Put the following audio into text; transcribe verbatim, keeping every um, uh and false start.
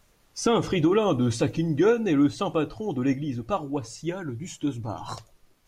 Saint Fridolin de Säckingen est le saint patron de l'église paroissiale d'Üstesbach.